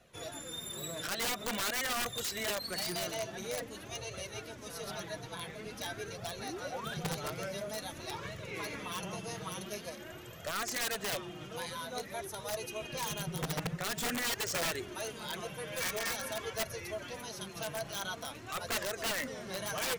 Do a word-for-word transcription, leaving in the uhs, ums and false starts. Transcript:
खाली आपको मारे या और कुछ लिया आपका? नहीं, नहीं, नहीं, लिए कुछ मैंने लेने की कोशिश कर रहे थे, मैं ऑटो की चाबी निकाल रहे थे, जब मैं रख लिया, खाली मारते गए मारते गए। कहाँ से आ रहे थे आप? मैं आमिरपेट सवारी छोड़ के आ रहा था। मैं कहाँ छोड़ने आए थे सवारी? मैं आमिरपेट पे छोड़ के सब इधर से छोड़ के मैं शमशाबाद जा रहा था। आपका घर कहाँ है? मेरा